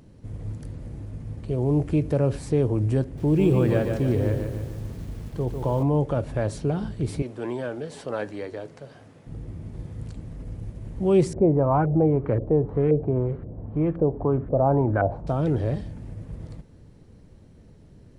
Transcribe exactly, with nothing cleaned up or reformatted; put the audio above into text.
कि उनकी तरफ से हुज्जत पूरी हो जाती है तो कौमों का फैसला इसी दुनिया में सुना दिया जाता है। वो इसके जवाब में ये कहते थे कि ये तो कोई पुरानी दास्तान है,